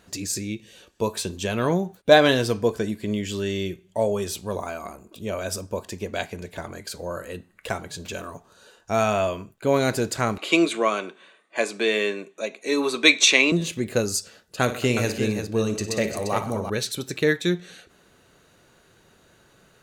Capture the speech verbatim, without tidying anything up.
D C books in general, Batman is a book that you can usually always rely on, you know, as a book to get back into comics or in comics in general. Um, going on to Tom King's run has been like, it was a big change because Tom King has been willing to take a lot more risks with the character.